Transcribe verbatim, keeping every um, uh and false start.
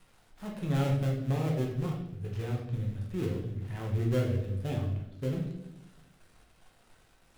Acting Alfred marvelled much at the jousting in the field, and how he rode and found, saying,